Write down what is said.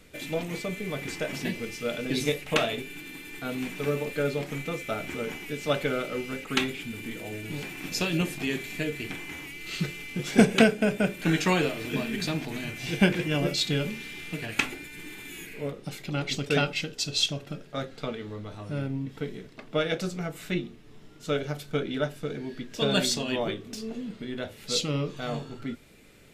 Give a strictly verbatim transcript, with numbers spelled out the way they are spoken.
It's long or something, like a step sequencer, and then you hit play, and the robot goes off and does that. So it's like a, a recreation of the old. It's not enough for the Okie Dokie. Can we try that as a live example now? Yeah, let's do it. Okay. Well, I can actually catch it to stop it. I can't even remember how um, you put it. But it doesn't have feet, so you have to put your left foot. It would be turning well, left side, right. But your left foot so, out would be.